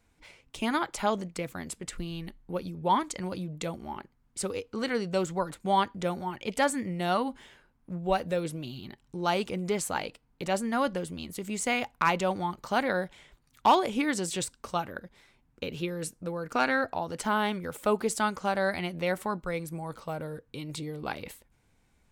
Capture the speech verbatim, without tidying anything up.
cannot tell the difference between what you want and what you don't want. So it, literally those words, want, don't want, it doesn't know what those mean, like and dislike. It doesn't know what those mean. So if you say, I don't want clutter, all it hears is just clutter. It hears the word clutter all the time. You're focused on clutter, and it therefore brings more clutter into your life.